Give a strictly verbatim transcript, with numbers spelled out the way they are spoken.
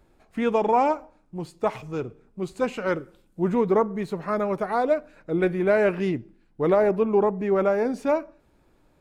في ضراء مستحضر مستشعر وجود ربي سبحانه وتعالى الذي لا يغيب ولا يضل ربي ولا ينسى.